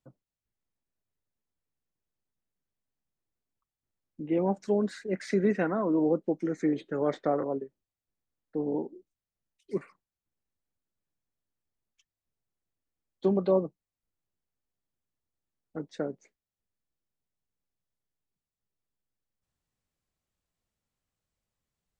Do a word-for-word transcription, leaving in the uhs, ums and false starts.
Game of thrones एक series है ना, जो बहुत पॉपुलर सीरीज है हॉटस्टार वाले। तो उस- तुम बताओ। अच्छा अच्छा।